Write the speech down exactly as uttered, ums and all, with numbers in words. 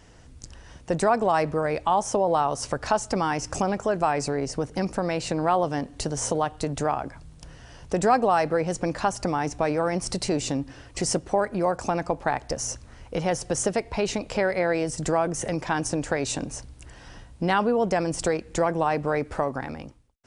The drug library also allows for customized clinical advisories with information relevant to the selected drug. The drug library has been customized by your institution to support your clinical practice. It has specific patient care areas, drugs, and concentrations. Now we will demonstrate drug library programming.